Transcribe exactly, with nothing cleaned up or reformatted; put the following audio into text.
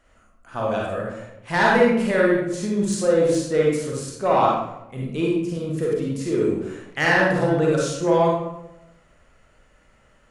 However, having carried two slave states for Scott in eighteen fifty-two and holding a strong